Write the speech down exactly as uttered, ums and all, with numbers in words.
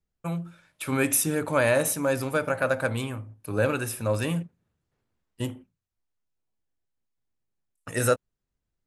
Um, tipo, meio que se reconhece, mas um vai pra cada caminho. Tu lembra desse finalzinho? E-